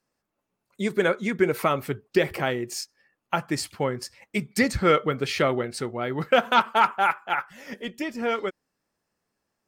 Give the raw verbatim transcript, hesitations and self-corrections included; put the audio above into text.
you've been a, you've been a fan for decades. At this point, it did hurt when the show went away. It did hurt when